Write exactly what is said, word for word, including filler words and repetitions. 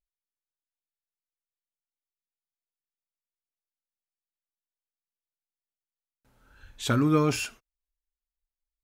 Saludos.